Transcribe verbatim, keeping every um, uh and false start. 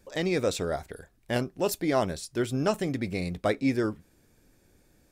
any of us are after. And let's be honest, there's nothing to be gained by either